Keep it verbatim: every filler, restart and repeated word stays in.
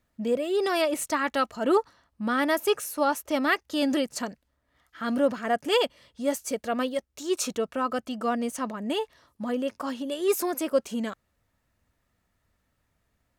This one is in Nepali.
धेरै नयाँ स्टार्टअपहरू मानसिक स्वास्थ्यमा केन्द्रित छन्! हाम्रो भारतले यस क्षेत्रमा यति छिटो प्रगति गर्नेछ भन्ने मैले कहिल्यै सोचेको थिइनँ।